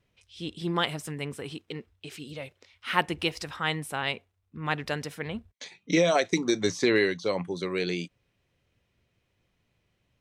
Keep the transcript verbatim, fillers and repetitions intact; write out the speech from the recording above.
he he might have some things that he, if he, you know, had the gift of hindsight, might have done differently? Yeah, I think that the Syria examples are really